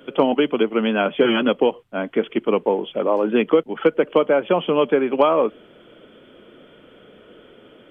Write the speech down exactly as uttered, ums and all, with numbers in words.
tomber pour les Premières Nations. Il n'y en a pas. Hein, qu'est-ce qu'ils proposent? Alors, ils disent, écoute, vous faites l'exploitation sur nos territoires.